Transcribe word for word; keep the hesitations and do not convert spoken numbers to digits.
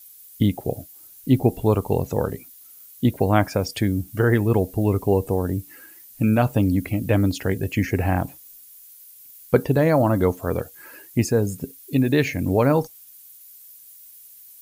equal. Equal political authority. Equal access to very little political authority and nothing you can't demonstrate that you should have. But today I want to go further. He says, in addition, what else?